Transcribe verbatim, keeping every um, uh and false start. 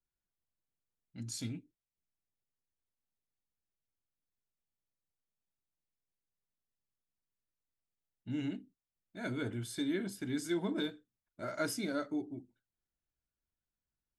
Sim. Uhum. É, velho, seria, seria esse o rolê. A- Assim, a- o,